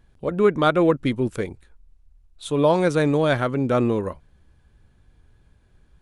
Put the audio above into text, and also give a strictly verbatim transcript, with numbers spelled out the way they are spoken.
What do it matter what people think? So long as I know I haven't done no wrong.